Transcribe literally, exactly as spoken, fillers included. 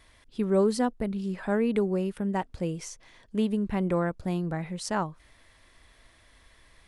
He rose up and he hurried away from that place, leaving Pandora playing by herself.